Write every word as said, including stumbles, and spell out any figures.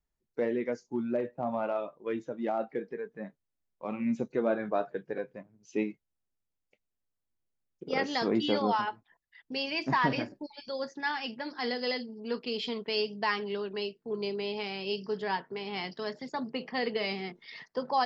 पहले का school life था हमारा, वही सब याद करते रहते हैं और उन्हीं सब के बारे में बात करते रहते हैं ऐसे ही। तो यार बस वही लकी सब हो है। आप। मेरे सारे स्कूल दोस्त ना एकदम अलग अलग लोकेशन पे, एक बैंगलोर में, एक पुणे में है, एक गुजरात में है, तो ऐसे सब बिखर गए हैं। तो